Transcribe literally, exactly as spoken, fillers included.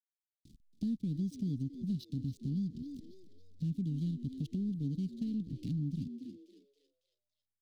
Därför har vi skrivit Värsta bästa livet. Här får du hjälp att förstå både dig själv och andra.